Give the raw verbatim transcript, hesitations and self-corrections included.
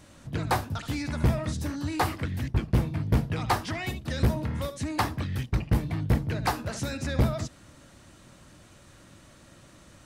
He's the first to leave. Drinking Ovaltine since he was